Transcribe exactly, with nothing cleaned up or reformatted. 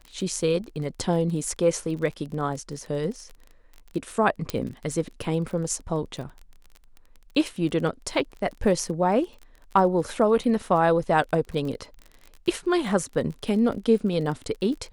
she said in a tone he scarcely recognised as hers. It frightened him as if it came from a sepulchre. "If you do not take that purse away, I will throw it in the fire without opening it. If my husband cannot give me enough to eat,